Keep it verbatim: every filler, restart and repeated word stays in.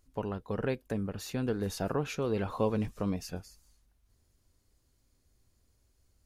por la correcta inversión del desarrollo de las jóvenes promesas.